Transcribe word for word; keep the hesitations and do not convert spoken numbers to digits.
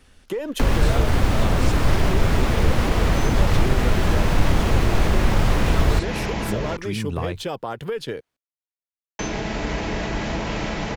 કેમ છો? સવારની શુભેચ્છા પાઠવે છે.